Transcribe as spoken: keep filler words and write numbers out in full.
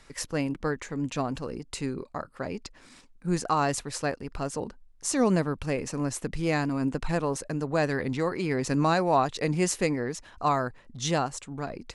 explained Bertram jauntily to Arkwright, whose eyes were slightly puzzled. "Cyril never plays unless the piano and the pedals and the weather and your ears and my watch and his fingers are just right."